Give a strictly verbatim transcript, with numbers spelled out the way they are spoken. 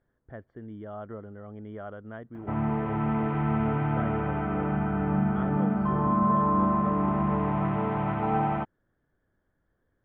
pets in the yard, running around in the yard at night. We want to go inside the house, and also we want to